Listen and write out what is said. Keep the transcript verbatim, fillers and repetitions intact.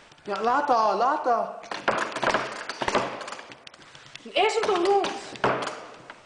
Ja, laat dat, laat dat. Eerst op de hond.